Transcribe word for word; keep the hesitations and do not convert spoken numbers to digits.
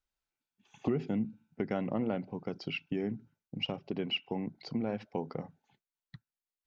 Griffin begann Online-Poker zu spielen und schaffte den Sprung zum Live-Poker.